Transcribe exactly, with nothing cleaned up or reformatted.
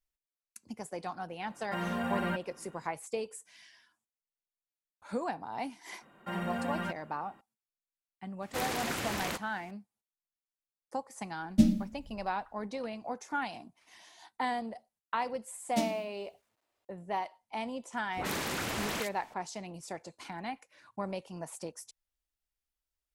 because they don't know the answer, or they make it super high stakes. Who am I? And what do I care about? And what do I want to spend my time focusing on, or thinking about, or doing, or trying? And I would say that anytime you hear that question and you start to panic, we're making the stakes